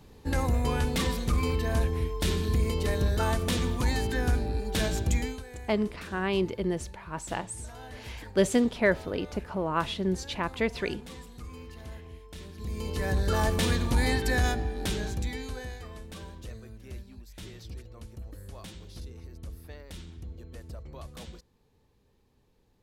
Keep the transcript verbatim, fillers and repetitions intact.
No one just lead you, just lead your life with wisdom, just do it. And kind in this process. Listen carefully to Colossians chapter three. Just lead your life with wisdom, just do it. Never get used to it, streets don't give a fuck when shit hits the fan. You better buck up with